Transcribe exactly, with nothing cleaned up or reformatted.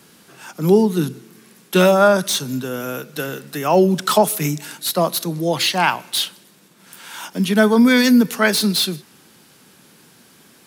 And all the dirt and the, the, the old coffee starts to wash out. And you know, when we're in the presence of